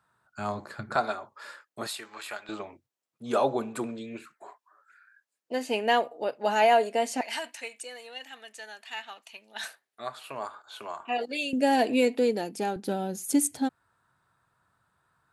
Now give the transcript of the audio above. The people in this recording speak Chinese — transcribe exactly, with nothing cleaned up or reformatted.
然后看看看我喜不喜欢这种摇滚重金属。那行，那我我还有一个想要推荐的，因为他们真的太好听了。啊，是吗？是吗？还有另一个乐队的叫做 System